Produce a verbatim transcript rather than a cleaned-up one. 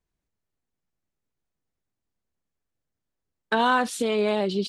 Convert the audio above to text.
Ah, sei, é, a gente